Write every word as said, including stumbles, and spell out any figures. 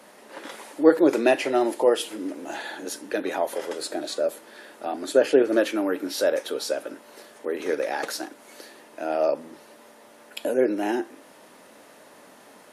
Working with a metronome, of course, is going to be helpful for this kind of stuff, um, especially with a metronome where you can set it to a seven, where you hear the accent. Um, other than that,